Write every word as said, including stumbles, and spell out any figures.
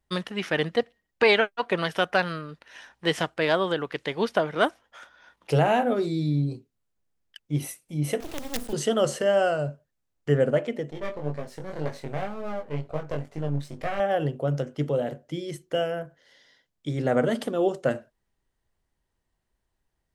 totalmente diferente, pero que no está tan desapegado de lo que te gusta, ¿verdad? Claro, y, y, s- y siento que a mí me funciona, o sea, de verdad que te tira como canciones relacionadas en cuanto al estilo musical, en cuanto al tipo de artista, y la verdad es que me gusta.